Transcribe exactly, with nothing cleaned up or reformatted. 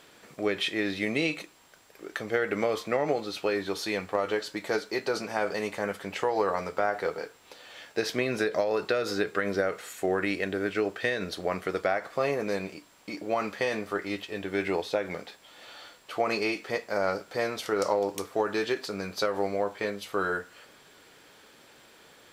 which is unique compared to most normal displays you'll see in projects because it doesn't have any kind of controller on the back of it. This means that all it does is it brings out forty individual pins, one for the back plane and then one pin for each individual segment. twenty-eight pin, uh, pins for the, all of the four digits and then several more pins for